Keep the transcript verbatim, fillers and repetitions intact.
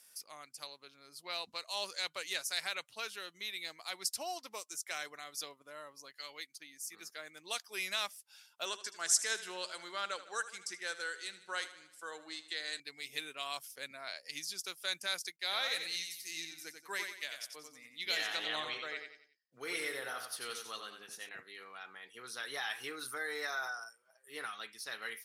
on television as well. But all, uh, but yes, I had a pleasure of meeting him. I was told about this guy when I was over there. I was like, oh, wait until you see this guy. And then luckily enough, I looked at my schedule and we wound up working together in Brighton for a weekend and we hit it off. And uh, he's just a fantastic guy and he's, he's a great guest, wasn't he? You guys yeah, got yeah, along we, great. We hit it off too as well in this interview. I mean, he was, uh, yeah, he was very, uh, you know, like you said, very